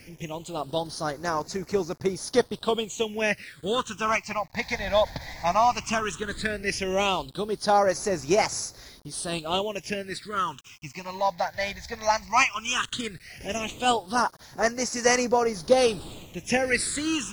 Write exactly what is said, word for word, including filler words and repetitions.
Pin onto that bomb site now, two kills apiece. Skippy coming somewhere, Auto Director not picking it up, and are the Terrors going to turn this around? Gumitares says yes. He's saying, I want to turn this round. He's going to lob that nade, it's going to land right on Yakin, and I felt that, and this is anybody's game. The Terrorists seize